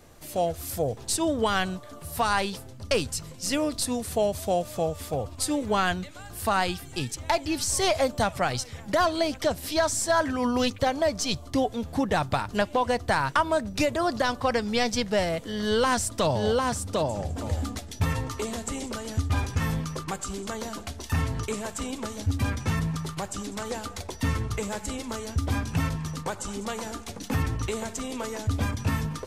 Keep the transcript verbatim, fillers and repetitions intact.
four four two one five eight zero two four four four four two one five eight. Edif say enterprise daleka fiasa luluita na jito nkudaba na pogata ama gedo danko de miaji be last store last store ehatimaya matimaya ehatimaya matimaya ehatimaya matimaya ehatimaya